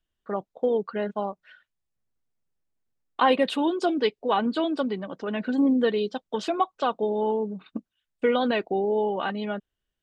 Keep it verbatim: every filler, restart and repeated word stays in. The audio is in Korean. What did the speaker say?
그렇고 그래서 아 이게 좋은 점도 있고 안 좋은 점도 있는 것 같아요. 왜냐면 교수님들이 자꾸 술 먹자고 불러내고 아니면